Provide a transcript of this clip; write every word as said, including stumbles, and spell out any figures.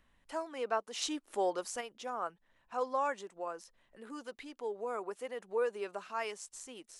Tell me about the sheepfold of Saint John, how large it was, and who the people were within it worthy of the highest seats.